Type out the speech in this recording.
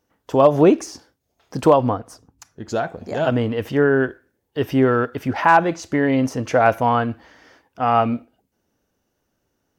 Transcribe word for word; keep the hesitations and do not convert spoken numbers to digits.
twelve weeks to twelve months. Exactly. Yeah. I mean, if you're if you're if you have experience in triathlon, um,